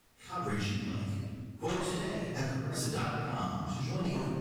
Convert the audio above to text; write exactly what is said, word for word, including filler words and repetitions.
Operation Link. Vote today at Progressive dot com to join the